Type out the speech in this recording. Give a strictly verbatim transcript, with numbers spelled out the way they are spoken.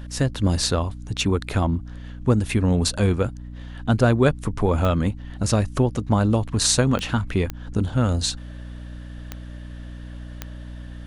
said to myself that she would come when the funeral was over, and I wept for poor Hermie, as I thought that my lot was so much happier than hers.